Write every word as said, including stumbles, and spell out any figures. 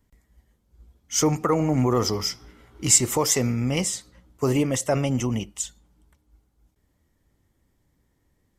Som prou nombrosos i, si fóssem més, podríem estar menys units.